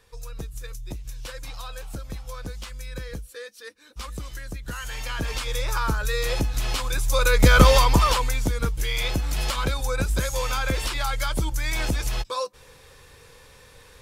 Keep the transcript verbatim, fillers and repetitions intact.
Women tempted, they be all into me, wanna give me their attention. I'm too busy grinding, gotta get it holly. Do this for the ghetto, all my homies in the pen. Started with a stable, now they see I got two business. Both